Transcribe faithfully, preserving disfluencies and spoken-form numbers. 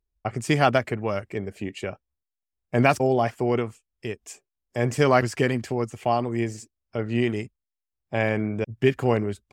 I can see how that could work in the future. And that's all I thought of it until I was getting towards the final years of uni and Bitcoin was